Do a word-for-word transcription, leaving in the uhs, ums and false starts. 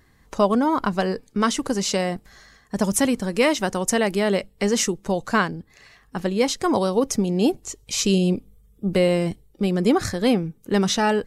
פורנו, אבל משהו כזה שאתה רוצה להתרגש ואתה רוצה להגיע לאיזשהו פורקן. אבל יש גם עוררות מינית שהיא במימדים אחרים. למשל,